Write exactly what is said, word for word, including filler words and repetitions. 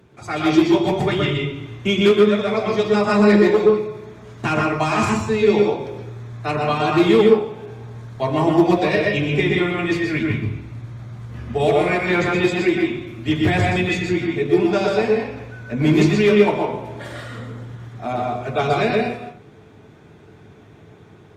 asal disebut kok bayi Inggris itu kalau khusus nafas itu tarbahas yo tarbahas yo forma hukum teh interior ministry border affairs ministry defense ministry itu dah se ministry of uh, ada